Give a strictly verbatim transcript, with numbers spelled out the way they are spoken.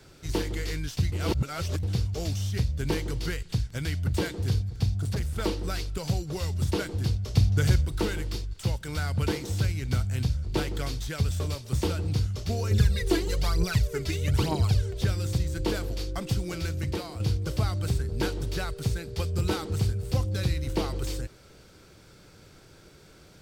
Nigga in the street helping us. Oh shit, the nigga bit, and they protected him, cause they felt like the whole world respected him. The hypocritical, talking loud but ain't saying nothing. Like I'm jealous all of a sudden. Boy, let me tell you about life and being hard. Jealousy's a devil, I'm true and living God. The five percent, not the five percent, but the five percent. Fuck that eighty-five percent.